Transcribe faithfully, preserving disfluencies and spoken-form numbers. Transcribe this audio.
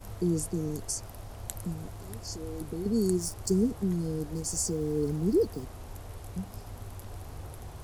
is that uh, actually babies don't need necessarily immediate good